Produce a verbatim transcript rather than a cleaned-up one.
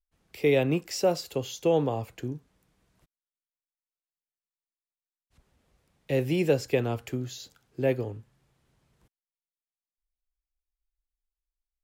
και ανοίξας το στόμα αυτού, εδίδασκεν αυτούς λέγον.